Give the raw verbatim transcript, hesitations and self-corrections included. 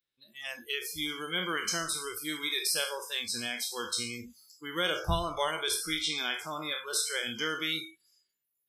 And if you remember, in terms of review, we did several things in Acts fourteen. We read of Paul and Barnabas preaching in Iconium, Lystra, and Derbe.